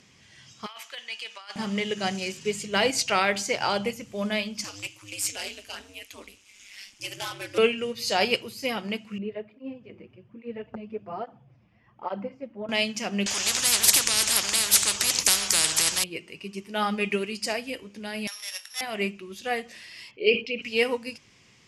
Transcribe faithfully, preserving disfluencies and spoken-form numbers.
Half करने के बाद हमने लगानी है इस पर सिलाई। स्टार्ट से आधे से पौना इंच हमने खुली सिलाई लगानी है। थोड़ी जितना हमें डोरी लूप्स चाहिए उससे हमने खुली रखनी है। ये देखिए खुली रखने के बाद आधे से पौना इंच हमने खुली बनाई। उसके बाद हमने उसको फिर तंग कर देना। ये देखिए जितना हमें डोरी चाहिए उतना ही हमने रखना है। और एक दूसरा एक टिप ये होगी